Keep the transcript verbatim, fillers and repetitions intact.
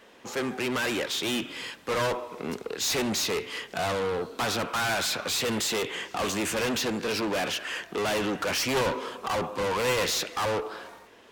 Fem primària, sí, però sense el pas a pas, sense els diferents centres oberts, l'educació, el progrés, el